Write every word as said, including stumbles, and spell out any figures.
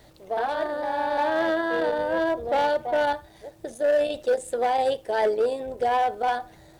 Пора, папа, злить свайка лингава,